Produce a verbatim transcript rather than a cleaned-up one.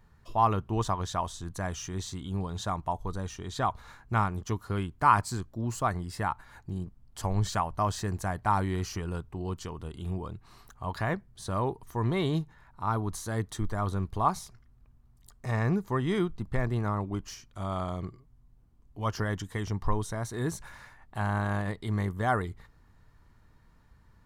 花了多少个小时在学习英文上，包括在学校，那你就可以大致估算一下你从小到现在大约学了多久的英文。 Okay, so for me, I would say two thousand plus. And for you, depending on which um, what your education process is, uh, it may vary.